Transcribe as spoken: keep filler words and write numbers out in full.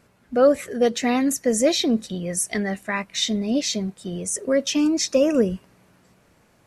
Both the transposition keys and the fractionation keys were changed daily.